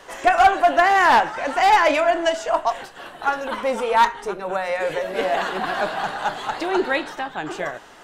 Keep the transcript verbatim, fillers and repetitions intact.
Go over there. There, you're in the shot. I'm busy acting away over here. You know? Doing great stuff, I'm sure.